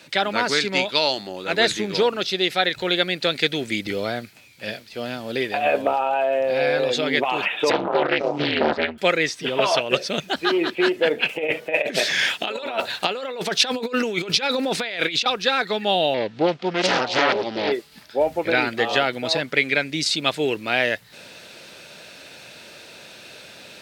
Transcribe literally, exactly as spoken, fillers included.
Caro da Massimo, quel di Como, da adesso quel un giorno ci devi fare il collegamento anche tu video, eh? Eh, volete, eh, no? ma, eh, eh, lo so che va, tu sei un po' restio, sei un po' restio, no, lo so, lo so. Sì, sì, perché allora, allora lo facciamo con lui, con Giacomo Ferri. Ciao Giacomo, buon pomeriggio Giacomo. Sì, buon pomeriggio. Grande Giacomo, sempre in grandissima forma, eh.